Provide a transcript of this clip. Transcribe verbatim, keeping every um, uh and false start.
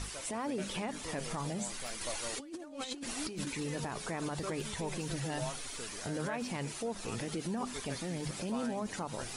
Sally kept her promise, even if she did dream about Grandmother Great talking to her, and the right-hand forefinger did not get her into any more trouble.